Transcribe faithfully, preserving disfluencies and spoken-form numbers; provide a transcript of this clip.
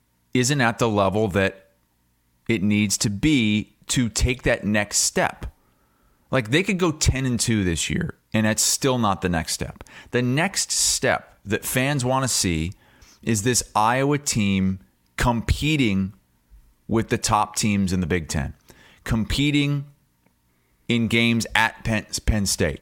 isn't at the level that it needs to be to take that next step. Like they could go ten and two this year, and that's still not the next step. The next step that fans want to see is this Iowa team competing with the top teams in the Big Ten, competing in games at Penn, Penn State,